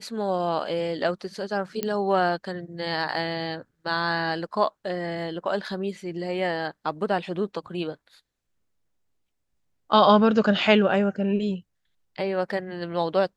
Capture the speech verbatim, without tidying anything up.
اسمه آه، لو تس- تعرفيه اللي هو كان آه، مع لقاء آه، لقاء الخميس اللي هي عبود على الحدود تقريبا. اه اه، برضو كان حلو، ايوه كان ليه. ايوه كان الموضوع